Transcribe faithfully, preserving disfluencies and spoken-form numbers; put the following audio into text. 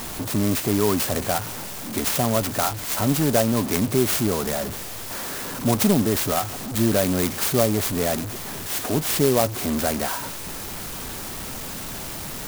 一任して用意された月産わずかさんじゅうだいの限定仕様である。もちろんベースは従来の エックスワイエス であり、スポーツ性は健在だ。